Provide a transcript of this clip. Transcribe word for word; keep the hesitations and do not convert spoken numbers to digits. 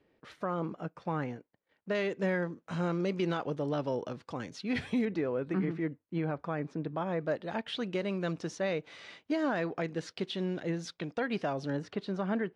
from a client, they, they're um, maybe not with the level of clients you, you deal with mm-hmm. if you're, you have clients in Dubai, but actually getting them to say, yeah, I, I, this kitchen is thirty thousand or this kitchen's one hundred